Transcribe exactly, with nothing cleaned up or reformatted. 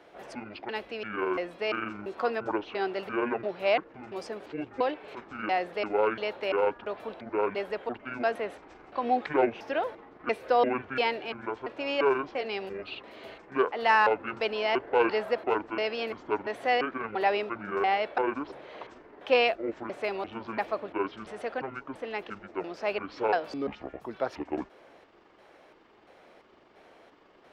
con actividades de conmemoración del Día de la Mujer, estamos en fútbol, actividades de baile, teatro, culturales, deportivas, es como un claustro, es todo bien en las actividades. Tenemos la bienvenida de padres de parte de bienestar de sede, tenemos la bienvenida de padres que ofrecemos en la Facultad de Ciencias Económicas en la que invitamos a egresados.